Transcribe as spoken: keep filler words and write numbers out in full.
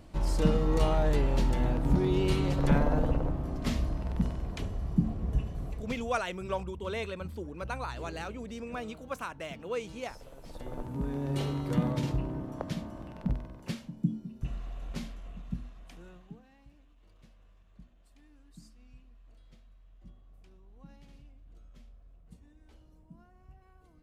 So I in every hand กูไม่รู้อะไรมึงลองดูตัวเลขเลยมันศูนย์มาตั้งหลายวันแล้วอยู่ดีมึงมาอย่างงี้กูประสาทแดกนะเว้ยเฮีย